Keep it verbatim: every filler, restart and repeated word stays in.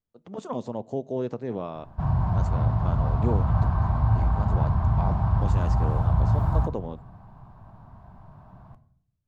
もちろんその高校で例えば、なんですか、あの、寮にとかっていう感じはああるかもしれないですけど、なんかそんなことも